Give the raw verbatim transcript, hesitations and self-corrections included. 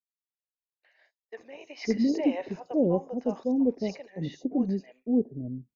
De medyske stêf hat in plan betocht om it sikehús oer te nimmen.